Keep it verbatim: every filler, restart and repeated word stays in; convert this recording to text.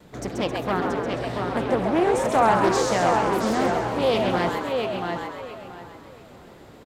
to take front. But the real star of this show is no big, my big, my